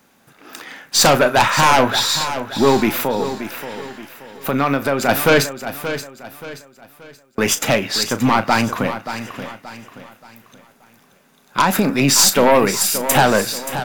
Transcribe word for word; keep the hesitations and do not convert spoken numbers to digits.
so that the house will be full. For none of those I first this taste of my banquet. I think these stories tell us